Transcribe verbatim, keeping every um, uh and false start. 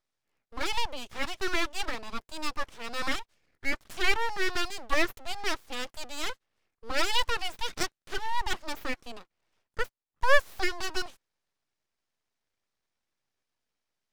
मैले भिखारीको लागि भनेर किनेको खानामा अप्ठ्यारो नमानी डस्टबिनमा फ्याँकिदिए। मैले त त्यसलाई आँखामै देख्न सकिनँ। कस्तो संवेदन